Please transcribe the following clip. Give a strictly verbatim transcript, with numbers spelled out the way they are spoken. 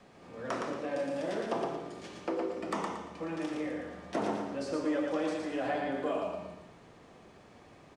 We're going to put that in there. Put it in here. This will be a place for you to hang your bow.